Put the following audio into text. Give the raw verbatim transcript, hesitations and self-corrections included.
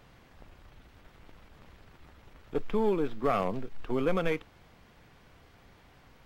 The tool is ground to eliminate